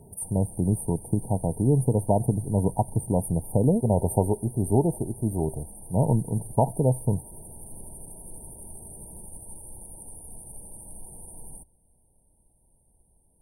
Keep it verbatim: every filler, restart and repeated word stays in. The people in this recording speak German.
zum Beispiel nicht so T K K D und so, das waren für mich immer so abgeschlossene Fälle. Genau, das war so Episode für Episode. Ne? Und, und ich mochte das schon.